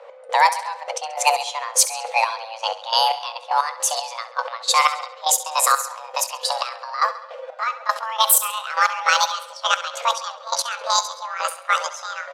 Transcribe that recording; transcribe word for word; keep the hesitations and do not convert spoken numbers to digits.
The rental code for the team is going to be shown on screen for y'all to use in game, and if you want to use it on Pokemon Showdown, the paste bin is also in the description down below. But before we get started, I want to remind you guys to check out my Twitch and Patreon page if you want to support the channel.